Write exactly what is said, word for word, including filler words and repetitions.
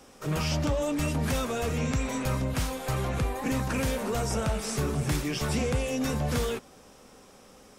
Но что не говори, прикрыв глаза, все видишь день и только.